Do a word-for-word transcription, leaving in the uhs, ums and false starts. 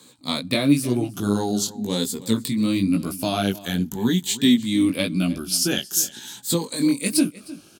Uh, Daddy's Little Girls was at thirteen million, number five, and Breach debuted at number six. So, I mean, it's a